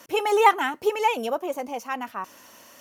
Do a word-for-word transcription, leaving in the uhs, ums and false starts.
พี่ไม่เรียกนะพี่ไม่เรียกอย่างนี้ว่า presentation นะคะ